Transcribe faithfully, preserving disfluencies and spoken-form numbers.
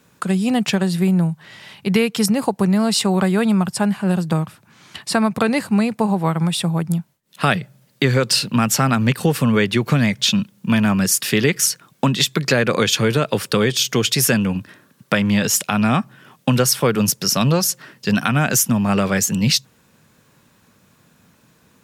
країни через війну, і деякі з них опинилися у районі Marzahn-Hellersdorf. Саме про них ми і поговоримо сьогодні. Hi, ihr hört Marzahn am Mikro von Radio Connection. Mein Name ist Felix und ich begleite euch heute auf Deutsch durch die Sendung. Bei mir ist Anna und das freut uns besonders, denn Anna ist normalerweise nicht